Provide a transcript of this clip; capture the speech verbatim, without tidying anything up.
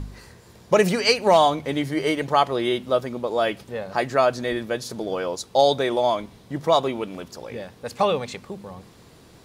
But if you ate wrong, and if you ate improperly, you ate nothing but like yeah. hydrogenated vegetable oils all day long, you probably wouldn't live till eight. Yeah, that's probably what makes you poop wrong.